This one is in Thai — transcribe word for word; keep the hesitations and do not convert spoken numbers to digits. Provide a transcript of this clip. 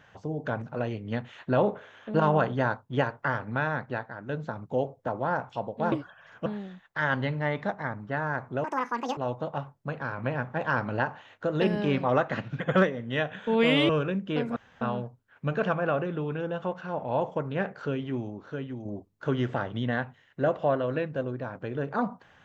สู้กัน อะไรอย่างเงี้ย แล้วอืเราอะม อยาก อยากอ่านมาก อยากอ่านเรื่องสามก๊ก แต่ว่าเขาบอกว่า อืม เออ อืม อ่านยังไงก็อ่านยาก แล้ว ตัวละครก็เยอะ เราก็ อะ ไม่อ่าน ไม่อ่าน ไม่อ่านมันแล้ว ก็เล่นเกมเอาเออ แล้วกัน อะไรอย่างเงี้ย อุ๊เออ ย เล่นเกเอม เอา อ มันก็ทำให้เราได้รู้เนื้อเรื่องคร่าวๆ อ๋อ คนเนี้ยเคยอยู่ เคยอยู่ เคยอยู่ฝ่ายนี้นะ แล้วพอเราเล่นตะลุยด่านไปเรื่อย อ้าว